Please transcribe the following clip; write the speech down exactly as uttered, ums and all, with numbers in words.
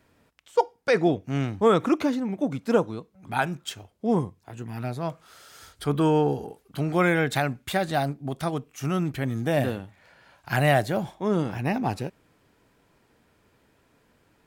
쏙 빼고 음. 네, 그렇게 하시는 분 꼭 있더라고요. 많죠. 어. 아주 많아서 저도 돈거래를 잘 피하지 않, 못하고 주는 편인데 네. 안 해야죠. 네. 안 해야 맞아요.